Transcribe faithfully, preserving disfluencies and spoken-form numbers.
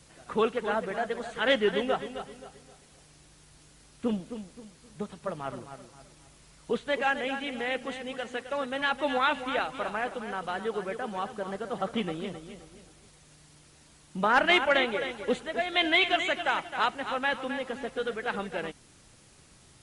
खोल के कहा बेटा देखो सारे दे दूंगा, तुम दो थप्पड़ मार लो। उसने कहा नहीं जी मैं कुछ नहीं कर सकता हूं, मैंने आपको मुआफ किया। फरमाया तुम नाबालिग को बेटा मुआफ करने का तो हक ही नहीं है, मारने ही पड़ेंगे। उसने कहा मैं नहीं कर सकता। आपने फरमाया तुम नहीं कर सकते तो बेटा हम करेंगे।